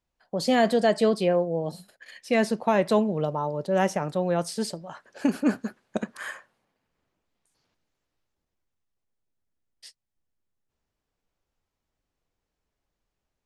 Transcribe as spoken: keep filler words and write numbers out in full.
我现在就在纠结我，现在是快中午了嘛，我就在想中午要吃什么。